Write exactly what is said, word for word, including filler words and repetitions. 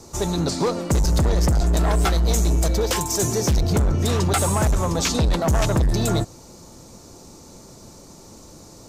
In the book, it's a twist, an alternate ending, a twisted, sadistic human being with the mind of a machine and the heart of a demon.